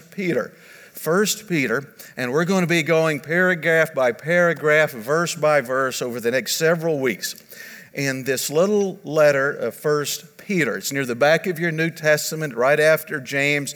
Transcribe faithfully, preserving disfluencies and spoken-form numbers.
Peter. First Peter, and we're going to be going paragraph by paragraph, verse by verse over the next several weeks. In this little letter of First Peter, it's near the back of your New Testament, right after James,